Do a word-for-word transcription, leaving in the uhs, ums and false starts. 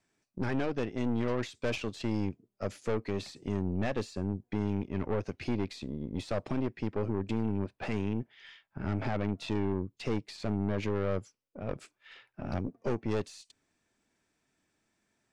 Now, I know that in your specialty of focus in medicine, being in orthopedics, you saw plenty of people who were dealing with pain, um, having to take some measure of, of um, opiates